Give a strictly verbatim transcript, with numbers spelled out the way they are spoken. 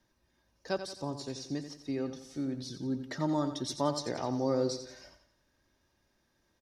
Cup sponsor Smithfield Foods would come on to sponsor Almora's